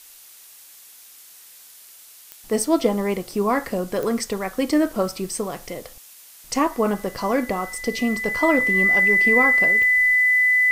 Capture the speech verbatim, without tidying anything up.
This will generate a Q R code that links directly to the post you've selected. Tap one of the colored dots to change the color theme of your Q R code.